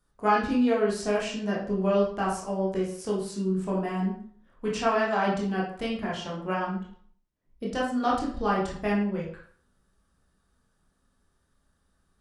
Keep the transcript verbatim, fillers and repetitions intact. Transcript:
granting your assertion that the world does all this so soon for man, which however I do not think I shall grant. It does not apply to Benwick.